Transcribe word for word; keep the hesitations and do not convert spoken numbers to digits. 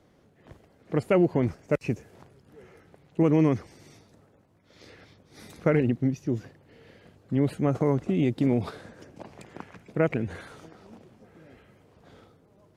Проставуха он торчит. Вон, вон он. Форель не поместился. Не усмотрел, я кинул ратлин.